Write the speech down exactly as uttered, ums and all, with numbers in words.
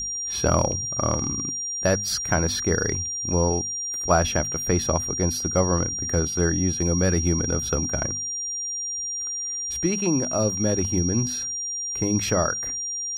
So um, that's kind of scary. Will Flash have to face off against the government because they're using a metahuman of some kind? Speaking of metahumans, King Shark.